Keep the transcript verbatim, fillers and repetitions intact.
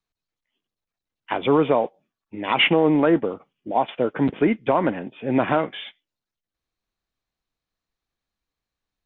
As a result, National and Labour lost their complete dominance in the House.